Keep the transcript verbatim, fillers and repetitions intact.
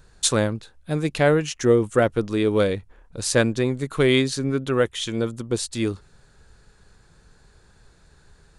slammed, and the carriage drove rapidly away, ascending the quays in the direction of the Bastille.